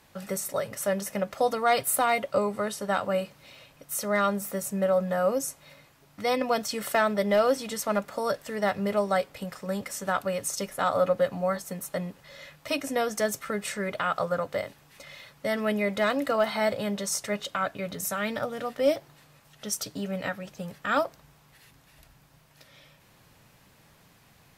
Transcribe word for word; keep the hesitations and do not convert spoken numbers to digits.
of this link. So I'm just going to pull the right side over so that way it surrounds this middle nose. Then once you've found the nose, you just want to pull it through that middle light pink link so that way it sticks out a little bit more, since a pig's nose does protrude out a little bit. Then when you're done, go ahead and just stretch out your design a little bit just to even everything out.